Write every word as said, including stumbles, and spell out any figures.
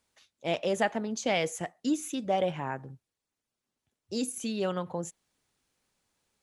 É exatamente essa. E se der errado? E se eu não cons